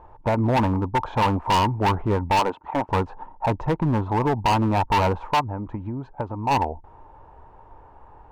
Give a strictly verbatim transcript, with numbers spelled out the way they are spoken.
That morning, the book-selling firm where he had bought his pamphlets had taken his little binding apparatus from him to use as a model.